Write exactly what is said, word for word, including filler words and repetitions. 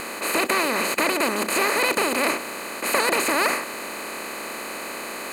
世界は光で満ち溢れている。そうでしょ？